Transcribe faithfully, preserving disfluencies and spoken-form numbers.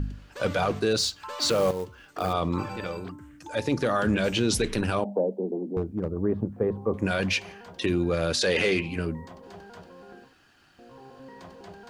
about this. So, um, you know, I think there are nudges that can help. Right? You know, the recent Facebook nudge to uh, say, hey, you know,